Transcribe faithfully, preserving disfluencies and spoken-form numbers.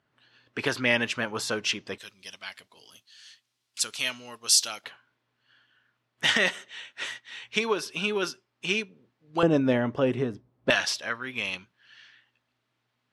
because management was so cheap they couldn't get a backup goalie. So Cam Ward was stuck. he was he was he went in there and played his best every game.